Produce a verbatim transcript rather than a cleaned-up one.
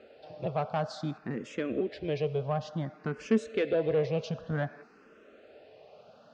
wakacji się uczmy, żeby właśnie te wszystkie dobre rzeczy, które